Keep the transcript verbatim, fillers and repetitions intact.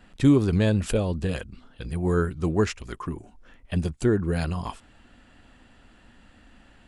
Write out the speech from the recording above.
Two of the men fell dead, and they were the worst of the crew, and the third ran off.